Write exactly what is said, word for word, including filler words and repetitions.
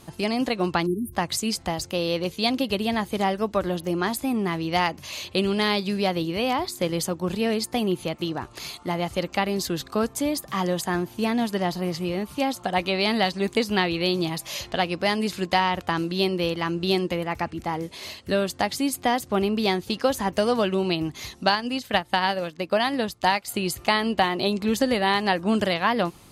entre compañeros taxistas que decían que querían hacer algo por los demás en Navidad. En una lluvia de ideas se les ocurrió esta iniciativa, la de acercar en sus coches a los ancianos de las residencias para que vean las luces navideñas, para que puedan disfrutar también del ambiente de la capital. Los taxistas ponen villancicos a todo volumen, van disfrazados, decoran los taxis, cantan e incluso le dan algún regalo.